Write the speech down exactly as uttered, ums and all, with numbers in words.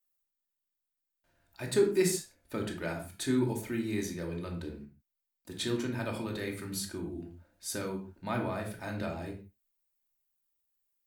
I took this photograph two or three years ago in London. The children had a holiday from school, so my wife and I